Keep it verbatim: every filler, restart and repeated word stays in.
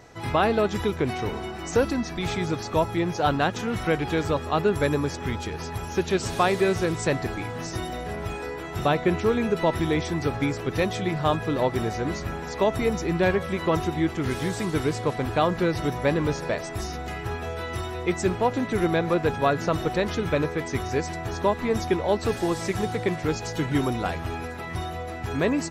Biological control. Certain species of scorpions are natural predators of other venomous creatures, such as spiders and centipedes. By controlling the populations of these potentially harmful organisms, scorpions indirectly contribute to reducing the risk of encounters with venomous pests. It's important to remember that while some potential benefits exist, scorpions can also pose significant risks to human life. Many